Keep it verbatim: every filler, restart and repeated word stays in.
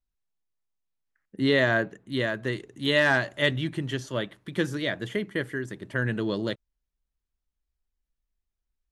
Yeah, yeah, they yeah, and you can just like because yeah, the shapeshifters they could turn into a lick